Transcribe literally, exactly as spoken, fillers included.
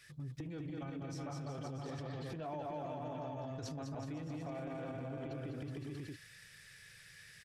Dinge, wie man das machen sollte. Ich finde auch, dass man auf jeden Fall